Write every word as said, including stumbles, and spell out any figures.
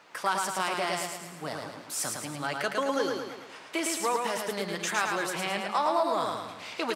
Classified as, well, something like a balloon. This rope has been in the Traveler's hand all along. It was